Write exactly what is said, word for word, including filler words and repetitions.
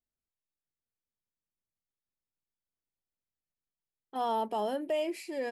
呃，保温杯是